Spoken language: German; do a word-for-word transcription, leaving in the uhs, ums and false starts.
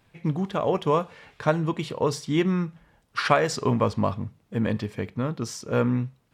Ein guter Autor kann wirklich aus jedem Scheiß irgendwas machen, im Endeffekt. Ne? Das, ähm,